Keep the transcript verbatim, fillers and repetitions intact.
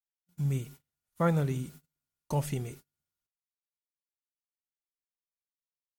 may finally confirm it.